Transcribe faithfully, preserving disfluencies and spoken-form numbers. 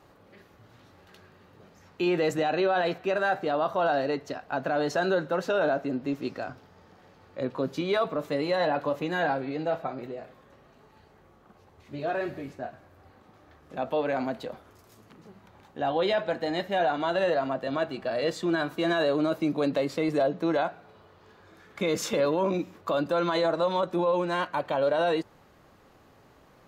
Y desde arriba a la izquierda hacia abajo a la derecha, atravesando el torso de la científica. El cuchillo procedía de la cocina de la vivienda familiar. Bigarren pista. La pobre Amacho. La huella pertenece a la madre de la matemática. Es una anciana de uno cincuenta y seis de altura que, según contó el mayordomo, tuvo una acalorada discusión